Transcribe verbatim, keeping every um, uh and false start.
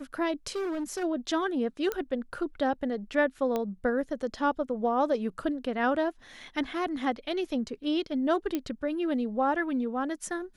have cried too, and so would Johnny if you had been cooped up in a dreadful old berth at the top of the wall that you couldn't get out of, and hadn't had anything to eat, and nobody to bring you any water when you wanted some.